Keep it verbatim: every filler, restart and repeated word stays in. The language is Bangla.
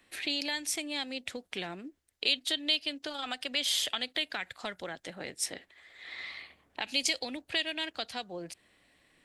ফ্রিল্যান্সিং এ আমি ঢুকলাম, এর জন্যে কিন্তু আমাকে বেশ অনেকটাই কাঠখড় পোড়াতে হয়েছে। আপনি যে অনুপ্রেরণার কথা বলছেন,